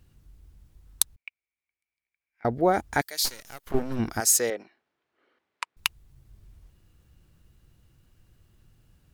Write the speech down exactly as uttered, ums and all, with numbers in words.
Aboa akahyɛ apple num asɛe no.